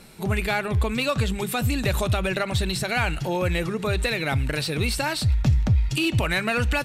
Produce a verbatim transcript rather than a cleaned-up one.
Comunicarnos conmigo, que es muy fácil, de J. Abel Ramos en Instagram o en el grupo de Telegram Reservistas, y ponerme los platos